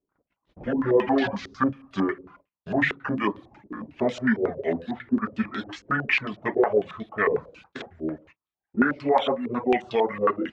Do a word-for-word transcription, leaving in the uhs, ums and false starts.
والموضوع الست مشكلة تصميمهم أو مشكلة الإكستنشن تبعهم شو كانت؟ ليش واحد من هدول صار هذا